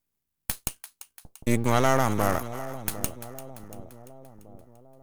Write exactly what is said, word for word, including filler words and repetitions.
Igun aláràǹbarà.